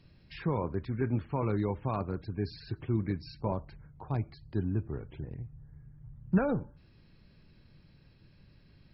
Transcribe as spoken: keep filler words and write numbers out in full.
Sure that you didn't follow your father to this secluded spot quite deliberately? No.